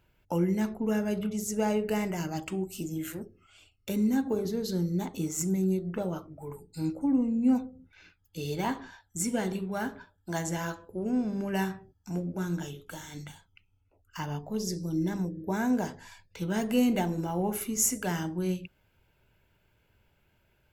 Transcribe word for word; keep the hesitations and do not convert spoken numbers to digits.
olunaku lw'abajulizi ba Uganda abatuukirivu, ennaku ezo zonna ezimenyeddwa waggulu nkulu nnyo era zibalibwa nga za kuwummula mu ggwanga Uganda. Abakozi bonna mu ggwanga tebagenda mu mawoofiisi gaabwe.